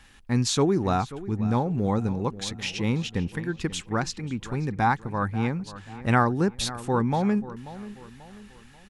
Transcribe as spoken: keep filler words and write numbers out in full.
And so we left with no more than looks exchanged and fingertips resting between the back of our hands and our lips for a moment.